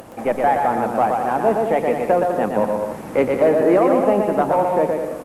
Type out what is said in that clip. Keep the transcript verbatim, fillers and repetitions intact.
Get back on the bus. Now this trick is so simple. It, it, the only thing to the whole trick